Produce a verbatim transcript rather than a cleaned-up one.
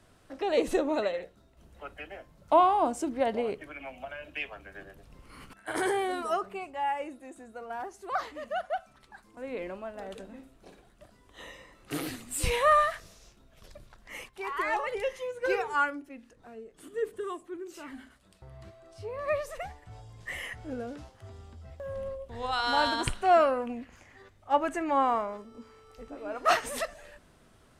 अक्का रहेछ मलाई Oh, Supriyaले. Okay, guys, this is the last one. मलाई हेर्न मन लाग्यो त. के थियो? के armpit? I lift up and down. Cheers. Hello. Wow. म जस्तो अब चाहिँ म यता गएर बस्छु.